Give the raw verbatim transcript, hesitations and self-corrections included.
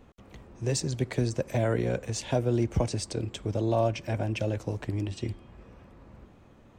This is because the area is heavily Protestant with a large evangelical community.